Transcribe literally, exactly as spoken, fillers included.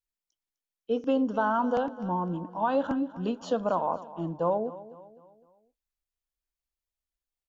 Ik bin dwaande mei myn eigen lytse wrâld en do.